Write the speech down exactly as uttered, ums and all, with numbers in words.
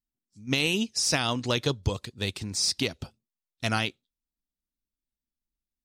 may sound like a book they can skip. And I